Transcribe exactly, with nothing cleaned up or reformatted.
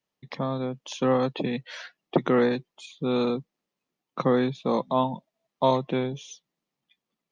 Conductivity degrades the cortisol on adults.